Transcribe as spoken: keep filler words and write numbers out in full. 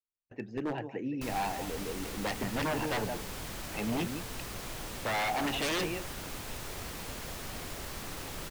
هتبذله هتلاقيه ع- ال- ال- ال- اللي هتعمله هتاخده. فاهمني؟ فانا شايف